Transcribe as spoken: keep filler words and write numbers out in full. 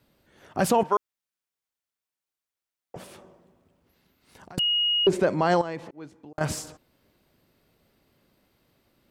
I saw I saw that my life was blessed